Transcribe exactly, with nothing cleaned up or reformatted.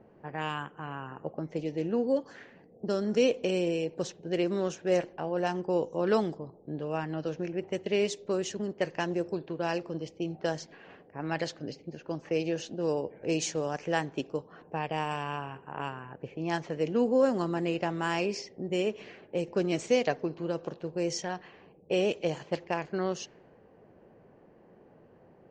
para a, o Concello de Lugo, donde eh, pois, poderemos ver ao longo, ao longo do ano dos mil veintitrés pois, un intercambio cultural con distintas cámaras, con distintos concellos do eixo atlántico. Para a veciñanza de Lugo é unha maneira máis de eh, coñecer a cultura portuguesa e eh, acercarnos